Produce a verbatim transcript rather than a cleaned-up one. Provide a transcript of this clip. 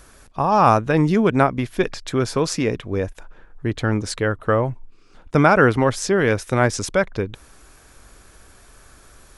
"Ah, then you would not be fit to associate with," returned the Scarecrow. "The matter is more serious than I suspected."